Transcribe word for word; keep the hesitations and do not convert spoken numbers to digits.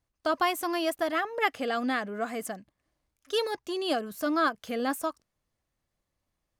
तपाईँसँग यस्ता राम्रा खेलौनाहरू रहेछन्। के म तिनीहरूसँग खेल्न सक्...?